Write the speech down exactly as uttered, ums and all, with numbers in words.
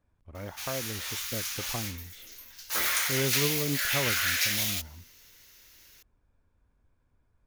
but I hardly suspect the pines. There is little intelligence among them.